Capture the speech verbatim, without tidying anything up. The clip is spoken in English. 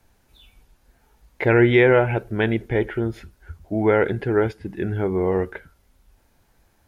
Carriera had many patrons who were interested in her work.